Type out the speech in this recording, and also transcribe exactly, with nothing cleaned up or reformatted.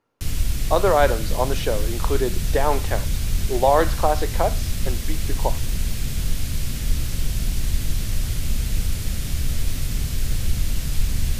Other items on the show included Down Count, Large Classic Cuts, and Beat the Clock.